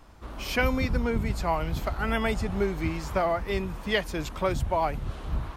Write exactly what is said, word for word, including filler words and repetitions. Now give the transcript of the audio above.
Show me the movie times for animated movies that are in theatres close by.